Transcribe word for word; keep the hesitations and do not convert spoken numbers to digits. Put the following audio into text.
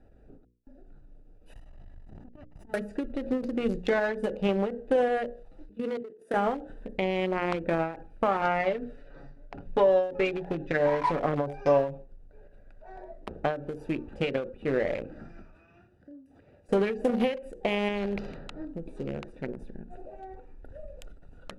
So I scooped it into these jars that came with the unit itself, and I got five full baby food jars, or almost full, of the sweet potato puree. So there's some hits, and let's see, let's turn this around.